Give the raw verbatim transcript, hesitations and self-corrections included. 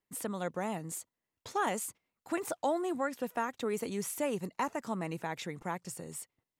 similar brands. Plus, Quince only works with factories that use safe and ethical manufacturing practices.